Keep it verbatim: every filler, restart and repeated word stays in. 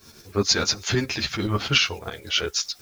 wird sie als empfindlich für Überfischung eingeschätzt.